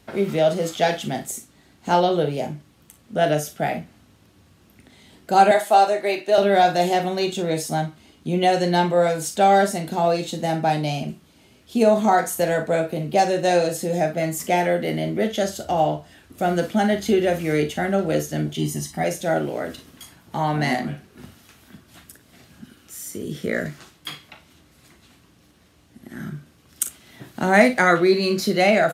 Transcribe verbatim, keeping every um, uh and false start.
revealed his judgments. Hallelujah. Let us pray. God our Father, great builder of the heavenly Jerusalem, you know the number of the stars and call each of them by name. Heal hearts that are broken. Gather those who have been scattered and enrich us all from the plenitude of your eternal wisdom, Jesus Christ our Lord. Amen. Amen. Let's see here. Yeah. All right, our reading today, our